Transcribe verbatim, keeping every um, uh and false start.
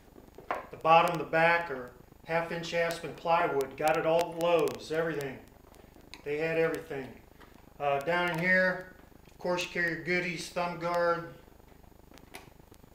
The bottom, the back are half inch aspen plywood. Got it all at Lowe's, everything. They had everything. Uh, down in here, of course, you carry your goodies, thumb guard,